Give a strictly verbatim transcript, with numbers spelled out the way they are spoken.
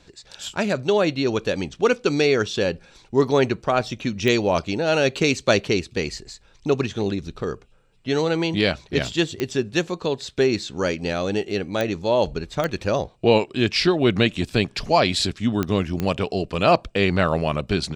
I have no idea what that means. What if the mayor said, we're going to prosecute jaywalking on a case-by-case basis? Nobody's going to leave the curb. Do you know what I mean? Yeah. It's yeah. just, it's a difficult space right now, and it, it might evolve, but it's hard to tell. Well, it sure would make you think twice if you were going to want to open up a marijuana business.